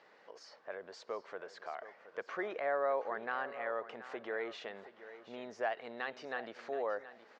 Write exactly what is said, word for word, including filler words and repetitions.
that are bespoke for this car. The pre-aero or non-aero configuration means that in nineteen ninety-four,